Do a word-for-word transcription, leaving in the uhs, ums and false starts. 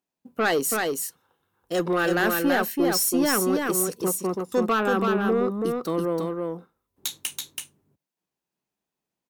price price ẹ̀bùn àlàáfíà kò sí àwọn èsì kankan tó bára mu mọ́ ìtọrọ.